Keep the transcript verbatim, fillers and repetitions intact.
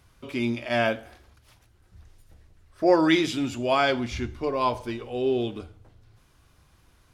looking at four reasons why we should put off the old